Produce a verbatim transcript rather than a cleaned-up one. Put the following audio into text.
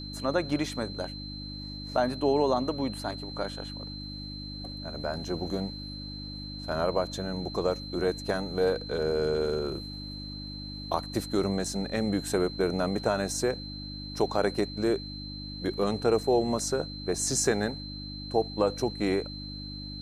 da girişmediler. Bence doğru olan da buydu sanki bu karşılaşmada. Yani bence bugün Fenerbahçe'nin bu kadar üretken ve e, aktif görünmesinin en büyük sebeplerinden bir tanesi çok hareketli bir ön tarafı olması ve Sisse'nin topla çok iyi